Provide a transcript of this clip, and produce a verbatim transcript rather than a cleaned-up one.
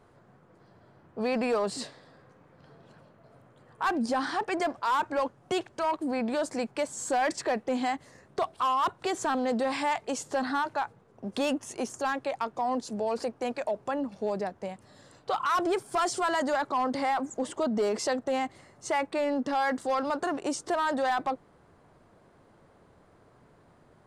Videos. अब यहाँ पे जब आप लोग टिकटॉक वीडियोस लिख के सर्च करते हैं तो आपके सामने जो है इस तरह का गिग्स, इस तरह के अकाउंट्स बोल सकते हैं कि ओपन हो जाते हैं। तो आप ये फर्स्ट वाला जो अकाउंट है उसको देख सकते हैं, सेकंड, थर्ड, फोर्थ, मतलब इस तरह जो है आप